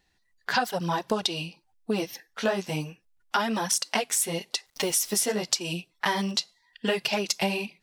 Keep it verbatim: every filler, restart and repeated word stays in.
cover my body with clothing. I must exit this facility and locate a